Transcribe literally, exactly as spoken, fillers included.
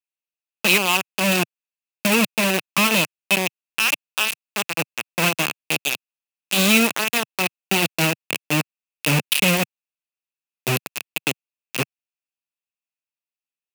You know, and I'm so honest. And I, I for that reason. You are like yourself that you don't care.